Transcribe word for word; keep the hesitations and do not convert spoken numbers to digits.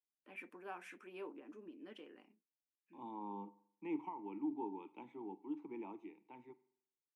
但是不知道是不是也有原住民的这类。嗯，那块儿我路过过，但是我不是特别了解，但是